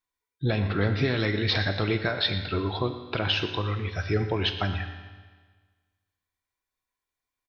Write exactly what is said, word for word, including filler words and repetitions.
La influencia de la Iglesia católica se introdujo tras su colonización por España.